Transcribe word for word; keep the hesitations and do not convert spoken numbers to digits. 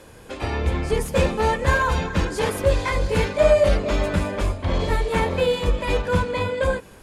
Je suis Bono, je suis un